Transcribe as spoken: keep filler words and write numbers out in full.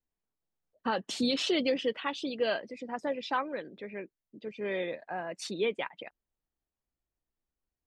好，提示就是他是一个，就是他算是商人，就是就是呃企业家这样。